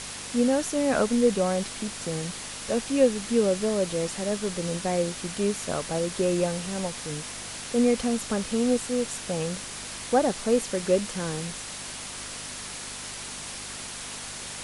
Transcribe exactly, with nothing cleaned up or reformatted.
We no sooner opened the door and peeped in, though few of the Beulah villagers had ever been invited to do so by the gay young Hamiltons, than your tongue spontaneously exclaimed, "What a place for good times!"